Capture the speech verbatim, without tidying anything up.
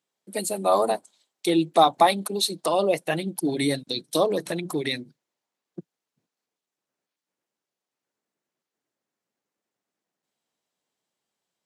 Pensando ahora que el papá incluso y todo lo están encubriendo, y todo lo están encubriendo.